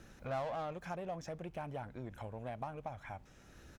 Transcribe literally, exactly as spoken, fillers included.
แล้วลูกค้าได้ลองใช้บริการอย่างอื่นของโรงแรมบ้างหรือเปล่าครับ